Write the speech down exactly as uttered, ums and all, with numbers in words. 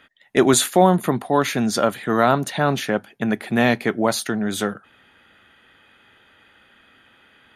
It was formed from portions of Hiram Township in the Connecticut Western Reserve.